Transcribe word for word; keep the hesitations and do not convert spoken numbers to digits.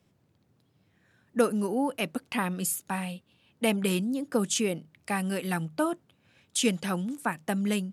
Đội ngũ Epoch Times Inspire đem đến những câu chuyện ca ngợi lòng tốt, truyền thống và tâm linh,